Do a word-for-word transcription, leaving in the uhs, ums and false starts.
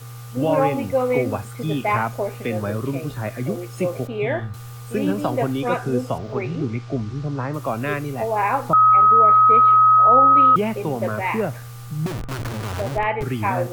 วอร์เรน โกวัสกี้ครับเป็นวัยรุ่นผู้ชายอายุสิบหกปีซึ่งทั้งสองคนนี้ก็คือสองคนที่อยู่ในกลุ่มที่ทำร้ายมาก่อนหน้านี่แหละแยกตัวมาเพื่อบุกมาทำร้ายรีน่า